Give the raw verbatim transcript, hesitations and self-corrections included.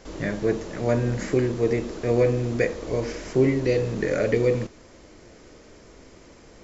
yeah, but one full potato uh, one bag of full then the other one